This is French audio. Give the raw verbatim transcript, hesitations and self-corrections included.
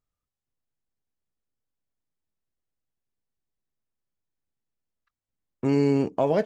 Hum, en vrai,